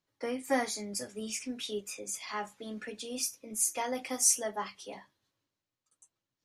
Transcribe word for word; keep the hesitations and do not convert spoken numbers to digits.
Both versions of these computers have been produced in Skalica, Slovakia.